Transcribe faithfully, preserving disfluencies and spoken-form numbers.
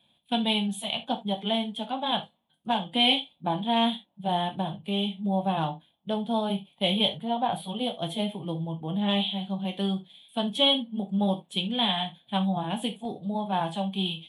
Phần mềm sẽ cập nhật lên cho các bạn bảng kê bán ra và bảng kê mua vào, đồng thời thể hiện cho các bạn số liệu ở trên phụ lục một bốn hai hai không hai tư. Phần trên mục một chính là hàng hóa dịch vụ mua vào trong kỳ,